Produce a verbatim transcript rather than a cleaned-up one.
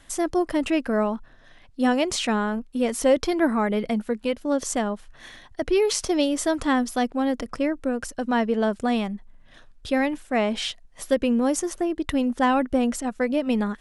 Simple country girl, young and strong, yet so tender-hearted and forgetful of self, appears to me sometimes like one of the clear brooks of my beloved land, pure and fresh, slipping noiselessly between flowered banks of forget-me-not.